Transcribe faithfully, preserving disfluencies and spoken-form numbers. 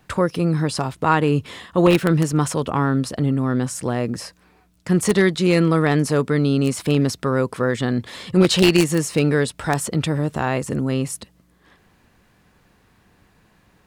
torquing her soft body away from his muscled arms and enormous legs. Consider Gian Lorenzo Bernini's famous Baroque version, in which Hades's fingers press into her thighs and waist.